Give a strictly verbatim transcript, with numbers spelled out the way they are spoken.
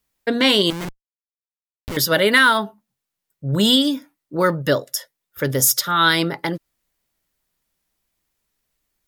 remain. Here's what I know. We were built for this time and